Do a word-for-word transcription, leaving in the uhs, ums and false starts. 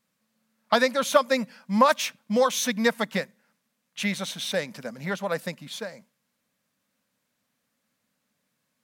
I think there's something much more significant Jesus is saying to them. And here's what I think he's saying.